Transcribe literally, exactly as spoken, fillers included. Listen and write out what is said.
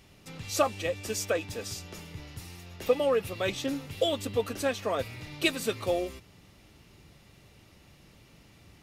subject to status. For more information or to book a test drive, give us a call